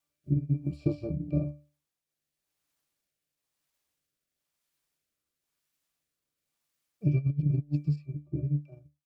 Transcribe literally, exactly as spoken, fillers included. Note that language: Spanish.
sesenta. Era dos mil novecientos cincuenta.